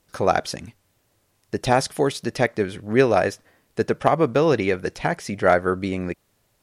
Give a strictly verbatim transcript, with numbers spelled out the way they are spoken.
collapsing. The task force detectives realized that the probability of the taxi driver being the